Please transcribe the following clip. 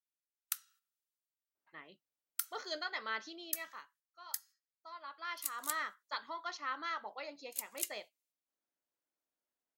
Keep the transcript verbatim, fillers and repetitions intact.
ไหนเมื่อคืนตั้งแต่มาที่นี่เนี่ยค่ะก็ต้อนรับล่าช้ามากจัดห้องก็ช้ามากบอกว่ายังเคลียร์แขกไม่เสร็จ